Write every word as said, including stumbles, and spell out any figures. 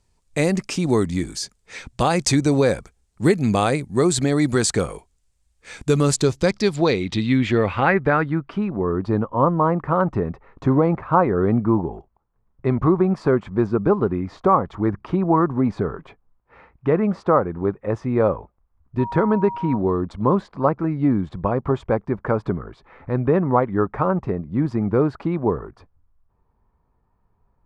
And keyword use. Buy to the Web. Written by Rosemary Briscoe. The most effective way to use your high-value keywords in online content to rank higher in Google. Improving search visibility starts with keyword research. Getting started with S E O. Determine the keywords most likely used by prospective customers, and then write your content using those keywords.